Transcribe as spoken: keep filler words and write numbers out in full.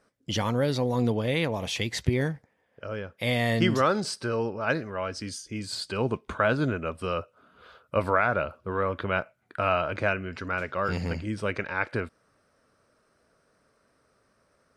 genres along the way, a lot of Shakespeare. Oh yeah. And he runs still. I didn't realize he's he's still the president of the of RADA, the Royal Com- uh, Academy of Dramatic Art. Mm-hmm. Like he's like an active.